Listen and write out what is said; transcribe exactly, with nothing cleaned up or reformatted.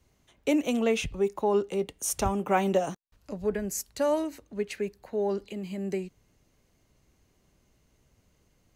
In English, we call it stone grinder. A wooden stove, which we call in Hindi